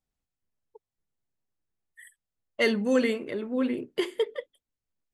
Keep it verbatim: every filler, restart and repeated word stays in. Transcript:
El bullying, el bullying.